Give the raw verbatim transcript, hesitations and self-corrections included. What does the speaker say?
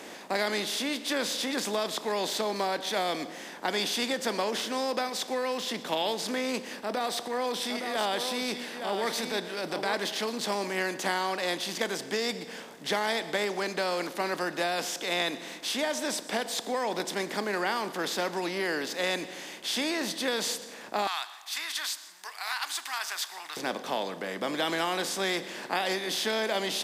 Like, I mean, she just, she just loves squirrels so much. Um, I mean, she gets emotional about squirrels. She calls me about squirrels. She, about uh, squirrels. she, she uh, works she, at the, uh, the Baptist Children's Home here in town, and she's got this big, giant bay window in front of her desk, and she has this pet squirrel that's been coming around for several years, and she is just, uh, she's just, I'm surprised that squirrel doesn't have a collar, babe. I mean, I mean honestly, I, it should, I mean, she